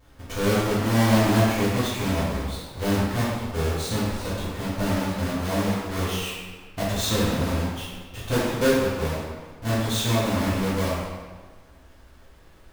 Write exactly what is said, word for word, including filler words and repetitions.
To rely on natural history novels, they're uncomfortable with sympathetic companions and a violent wish, at a certain age, to take the biblical and to slide on into a